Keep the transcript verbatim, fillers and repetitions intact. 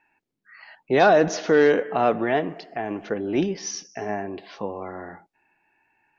Yeah, it's for uh, rent and for lease and for